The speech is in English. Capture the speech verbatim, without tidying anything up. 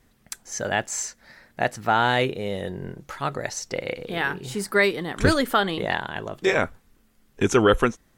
So that's that's Vi in Progress Day. Yeah, she's great in it. Really funny. Yeah, I loved it. Yeah, it's a reference